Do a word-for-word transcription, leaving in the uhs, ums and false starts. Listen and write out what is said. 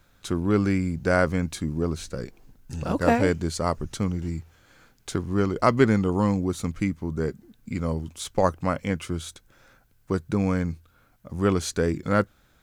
to really dive into real estate. Like okay. I've had this opportunity to really, I've been in the room with some people that, you know, sparked my interest with doing real estate. And I